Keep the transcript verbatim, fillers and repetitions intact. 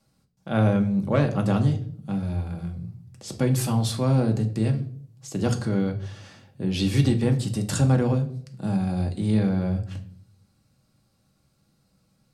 Euh, ouais, un dernier. Euh, c'est pas une fin en soi d'être P M. C'est-à-dire que j'ai vu des P M qui étaient très malheureux. Euh, et... Euh,